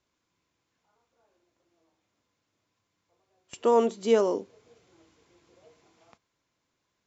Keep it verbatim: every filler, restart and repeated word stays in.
что он сделал